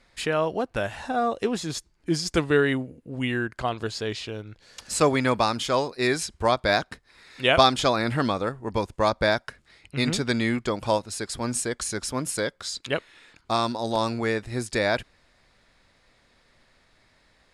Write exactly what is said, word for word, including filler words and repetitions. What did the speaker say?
Shell, what the hell? It was just it was just a very weird conversation. So we know Bombshell is brought back. Yeah. Bombshell and her mother were both brought back mm-hmm. into the new, don't call it the six one six, six one six. Yep. Um, along with his dad.